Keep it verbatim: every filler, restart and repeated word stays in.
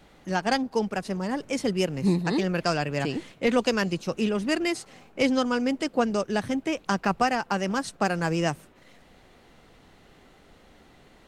La gran compra semanal es el viernes, uh-huh. aquí en el Mercado de la Ribera. Sí. Es lo que me han dicho. Y los viernes es normalmente cuando la gente acapara, además, para Navidad.